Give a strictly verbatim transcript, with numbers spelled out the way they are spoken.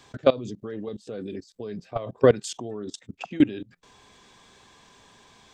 dot com is a great website that explains how a credit score is computed.